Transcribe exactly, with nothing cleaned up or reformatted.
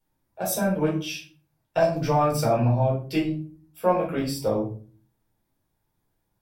a sandwich, and drawn some hot tea from a crystal.